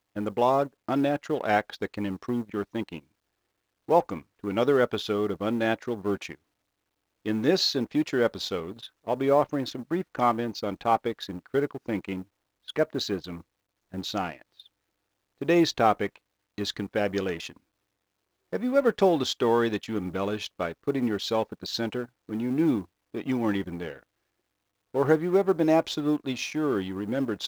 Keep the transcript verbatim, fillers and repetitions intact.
and the blog Unnatural Acts That Can Improve Your Thinking. Welcome to another episode of Unnatural Virtue. In this and future episodes, I'll be offering some brief comments on topics in critical thinking, skepticism, and science. Today's topic is confabulation. Have you ever told a story that you embellished by putting yourself at the center when you knew that you weren't even there? Or have you ever been absolutely sure you remembered